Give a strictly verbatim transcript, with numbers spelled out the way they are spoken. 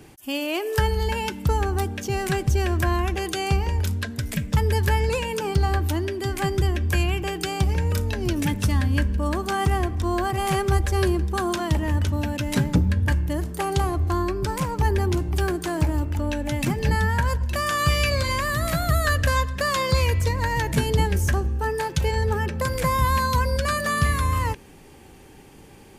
हे मल्ले पू वच्च वच्च वाडुदे अंद वल्ली निला वंद वंद तेडुदे मचान एप्पो वरा पोरे मचान एप्पो वरा पोरे पत्तु तला पांबा वंद मुत्तु तोरा पोरे ना ताइला तत्तली चादिनम सोप्पनत्तिल मट्टुंदा